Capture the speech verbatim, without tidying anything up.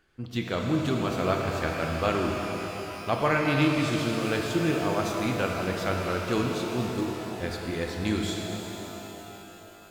jika muncul masalah kesehatan baru. Laporan ini disusun oleh Sunil Awasthi dan Alexandra Jones untuk S B S News.